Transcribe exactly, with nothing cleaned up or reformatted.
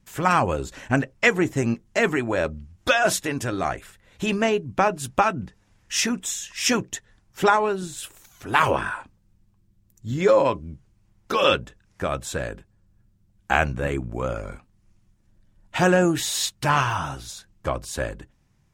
Flowers and everything everywhere burst into life. He made buds bud, shoots shoot, flowers flower. "You're good," God said. And they were. "Hello, stars," God said.